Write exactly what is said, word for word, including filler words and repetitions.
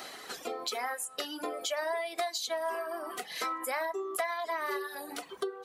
Just enjoy the show. Da da da.